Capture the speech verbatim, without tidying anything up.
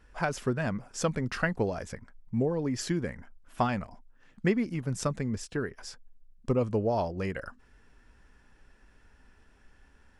has for them something tranquilizing, morally soothing, final, maybe even something mysterious, but of the wall later.